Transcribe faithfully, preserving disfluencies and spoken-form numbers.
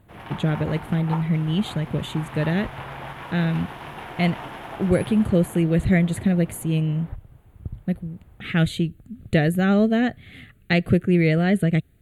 good job at like finding her niche, like what she's good at, um, and working closely with her and just kind of like seeing like how she does all of that. I quickly realized like I